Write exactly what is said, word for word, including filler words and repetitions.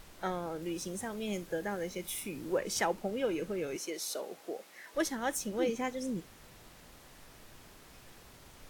呃旅行上面得到的一些趣味，小朋友也会有一些收获。我想要请问一下，就是你